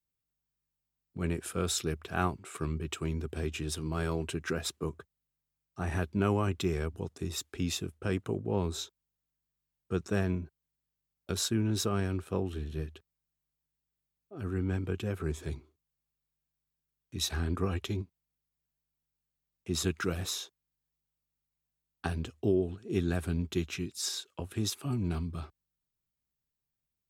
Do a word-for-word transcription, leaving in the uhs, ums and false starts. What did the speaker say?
When it first slipped out from between the pages of my old address book, I had no idea what this piece of paper was. But then, as soon as I unfolded it, I remembered everything. His handwriting, his address, and all eleven digits of his phone number.